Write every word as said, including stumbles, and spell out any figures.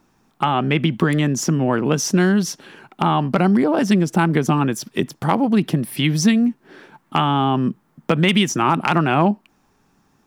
uh, maybe bring in some more listeners. Um, but I'm realizing as time goes on, it's it's probably confusing. Um, but maybe it's not. I don't know.